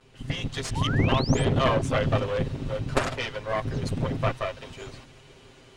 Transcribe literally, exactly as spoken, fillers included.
Feet just keep locked in. Oh, sorry, by the way. The concave and rocker is zero point five five inches.